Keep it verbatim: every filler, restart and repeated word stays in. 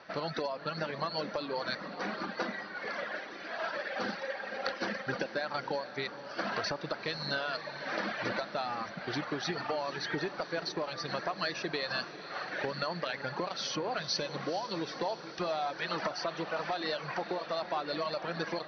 Pronto a prendere in mano il pallone. Mette a terra Corvi, passato da Ken, giocata così così un po' rischiosetta per Sorensen, in realtà ma esce bene con Ondrejka. Ancora Sorensen, buono lo stop, meno il passaggio per Valeri, un po' corta la palla, allora la prende forte